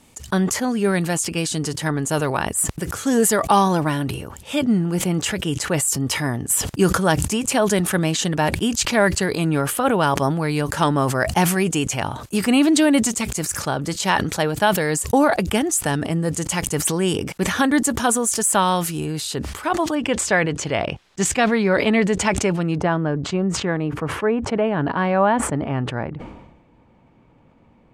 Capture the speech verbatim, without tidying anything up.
Until your investigation determines otherwise, the clues are all around you, hidden within tricky twists and turns. You'll collect detailed information about each character in your photo album where you'll comb over every detail. You can even join a detectives club to chat and play with others or against them in the Detectives League. With hundreds of puzzles to solve, you should probably get started today. Discover your inner detective when you download June's Journey for free today on iOS and Android.